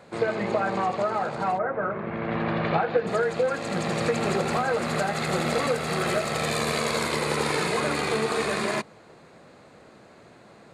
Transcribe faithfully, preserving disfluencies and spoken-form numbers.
seventy-five mile per hour. However, I've been very fortunate to speak to the pilots actually through it.